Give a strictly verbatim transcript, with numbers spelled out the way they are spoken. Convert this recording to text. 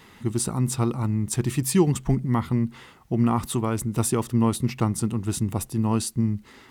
gewisse Anzahl an Zertifizierungspunkten machen, um nachzuweisen, dass sie auf dem neuesten Stand sind und wissen, was die neuesten